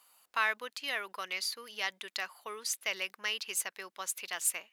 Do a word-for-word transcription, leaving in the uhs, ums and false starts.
পাৰ্বতী আৰু গণেশো ইয়াত দুটা সৰু ষ্টেলেগমাইট হিচাপে উপস্থিত আছে।